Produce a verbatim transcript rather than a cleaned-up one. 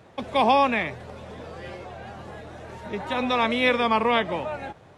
Los cojones. Echando la mierda a Marruecos.